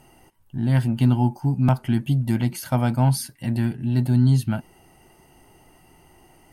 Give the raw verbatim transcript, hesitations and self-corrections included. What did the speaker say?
L'ère Genroku marque le pic de l'extravagance et de l'hédonisme.